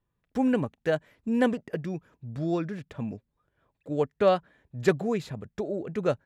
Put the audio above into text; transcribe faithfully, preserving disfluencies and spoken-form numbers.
ꯄꯨꯝꯅꯃꯛꯇ ꯅꯃꯤꯠ ꯑꯗꯨ ꯕꯣꯜꯗꯨꯗ ꯊꯝꯃꯨ! ꯀꯣꯔꯠꯇ ꯖꯒꯣꯏ ꯁꯥꯕ ꯇꯣꯛꯎ ꯑꯗꯨꯒ